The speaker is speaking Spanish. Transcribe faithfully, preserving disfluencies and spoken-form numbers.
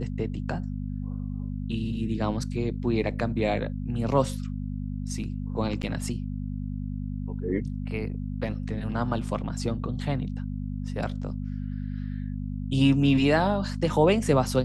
estética y digamos que pudiera cambiar mi rostro, sí, con el que nací. Okay. Que, bueno, tiene una malformación congénita, ¿cierto? Y mi vida de joven se basó